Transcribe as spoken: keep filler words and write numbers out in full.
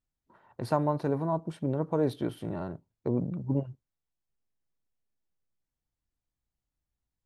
E sen bana telefona altmış bin lira para istiyorsun yani. E bu- bunun